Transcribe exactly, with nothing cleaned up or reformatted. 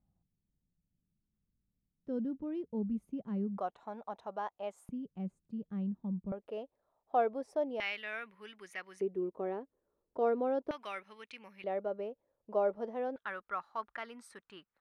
তদুপৰি অ'বিচি আয়োগ গঠন অথবা এছ চি এছ টি আইন সম্পৰ্কে সৰ্বোচ্চ ন্যায়ালয়ৰ ভুল বুজাবুজি দূৰ কৰা, কৰ্মৰত গৰ্ভৱতী মহিলাৰ বাবে গৰ্ভধাৰণ আৰু প্ৰসৱকালীন ছুটীক